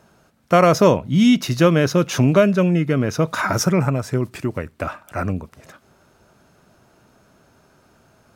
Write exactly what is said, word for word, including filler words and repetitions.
따라서 이 지점에서 중간 정리겸해서 가설을 하나 세울 필요가 있다라는 겁니다.